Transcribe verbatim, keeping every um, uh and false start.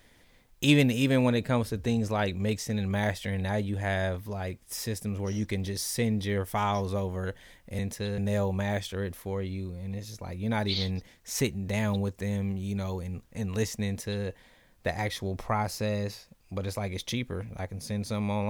even even when it comes to things like mixing and mastering, now you have like systems where you can just send your files over and to they'll master it for you, and it's just like you're not even sitting down with them, you know, and and listening to the actual process. But it's like it's cheaper. I can send something online.